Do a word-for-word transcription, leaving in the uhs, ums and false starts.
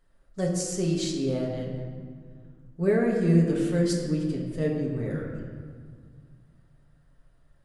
Let's see, she added. Where are you the first week in February?